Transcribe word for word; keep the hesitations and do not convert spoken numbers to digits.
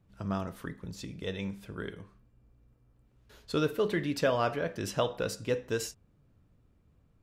amount of frequency getting through. So the filter detail object has helped us get this